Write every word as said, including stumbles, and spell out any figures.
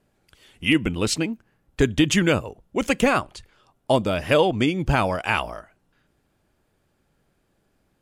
You've been listening to Did You Know with The Count on the Hell Ming Power Hour.